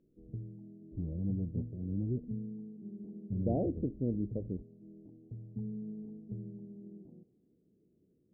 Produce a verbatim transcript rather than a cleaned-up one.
Yeah, I'm gonna get the name of it. That is just gonna be fucking